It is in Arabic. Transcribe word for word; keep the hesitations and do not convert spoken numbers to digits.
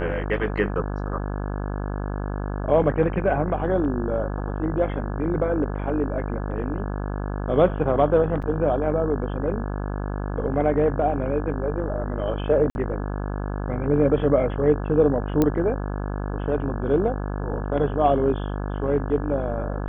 آه، جامد جدا بصراحه. اه، ما كده كده اهم حاجه التفاصيل دي، عشان دي اللي بقى اللي بتحلي الاكله، فاهمني؟ فبس فبعد ما مثلا بتنزل عليها بقى بالبشاميل، بقوم انا جايب بقى، انا لازم لازم أبقى من عشاق الجبن. فانا لازم يا باشا بقى شويه شيدر مبشور كده، وشويه موتزاريلا، وفرش بقى على الوش شويه جبنه